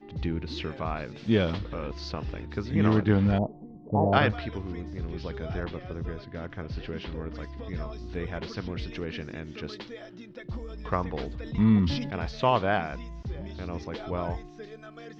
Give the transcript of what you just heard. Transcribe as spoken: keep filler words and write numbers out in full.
to do to survive yeah. uh, something. Because you, you know, were doing that. I had people who, you know, was like a there but for the grace of God kind of situation where it's like, you know, they had a similar situation and just crumbled. Mm. And I saw that, and I was like, well,